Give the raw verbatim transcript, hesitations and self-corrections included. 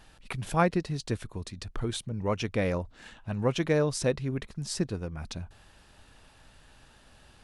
He confided his difficulty to postman Roger Gale, and Roger Gale said he would consider the matter.